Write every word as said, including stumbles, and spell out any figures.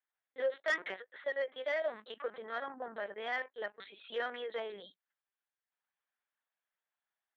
Los tanques se retiraron y continuaron bombardear la posición israelí.